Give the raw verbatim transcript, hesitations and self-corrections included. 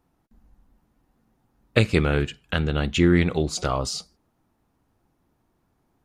Ekemode and the Nigerian All Stars.